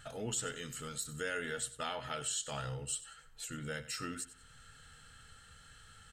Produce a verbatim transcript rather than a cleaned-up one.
also influenced the various Bauhaus styles through their truth,